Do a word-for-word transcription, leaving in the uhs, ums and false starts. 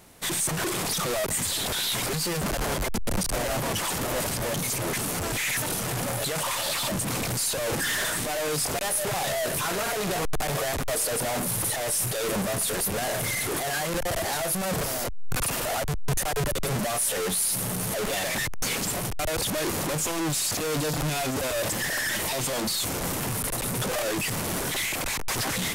Yep. So, but it was, guess what? I'm not going to get my grandpa does not test Dave and Buster's and that. And I know, as my plan, I'm trying to Dave and Buster's again. Uh, my, my phone still doesn't have the headphones plug.